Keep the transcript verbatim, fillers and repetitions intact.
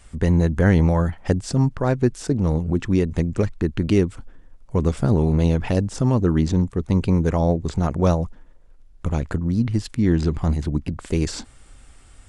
Bernard Barrymore had some private signal which we had neglected to give, or the fellow may have had some other reason for thinking that all was not well, but I could read his fears upon his wicked face.